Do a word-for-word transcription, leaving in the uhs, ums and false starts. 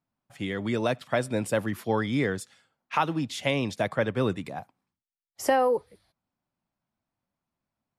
here. We elect presidents every four years. How do we change that credibility gap? So